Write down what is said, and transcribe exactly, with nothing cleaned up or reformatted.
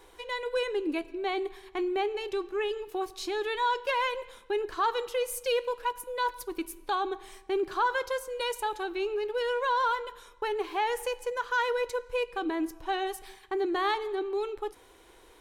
And women get men, and men they do bring forth children again. When Coventry's steeple cracks nuts with its thumb, then covetousness out of England will run. When Hare sits in the highway to pick a man's purse, and the man in the moon puts